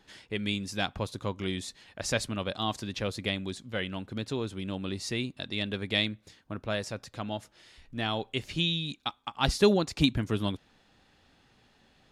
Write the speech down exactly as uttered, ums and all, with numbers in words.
It means that Postecoglou's assessment of it after the Chelsea game was very non-committal, as we normally see at the end of a game when a player's had to come off. Now, if he... I still want to keep him for as long as...